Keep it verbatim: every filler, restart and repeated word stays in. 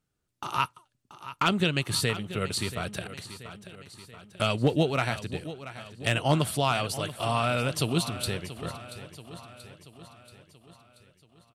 I, I'm going to make a saving throw to see if I attack. Uh, what, what would I have to do? And on the fly, I was like, oh, that's a wisdom saving throw.